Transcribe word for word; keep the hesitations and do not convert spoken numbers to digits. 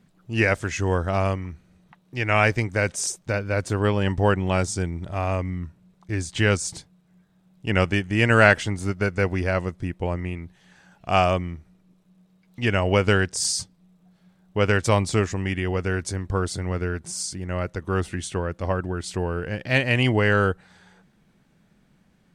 Yeah, for sure. Um, you know, I think that's that that's a really important lesson. Um, is just, you know, the the interactions that that, that we have with people. I mean, um, you know, whether it's whether it's on social media, whether it's in person, whether it's, you know, at the grocery store, at the hardware store, a- anywhere.